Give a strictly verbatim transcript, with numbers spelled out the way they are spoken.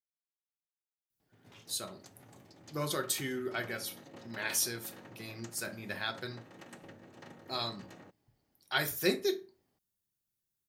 So, those are two, I guess, massive games that need to happen. Um, I think that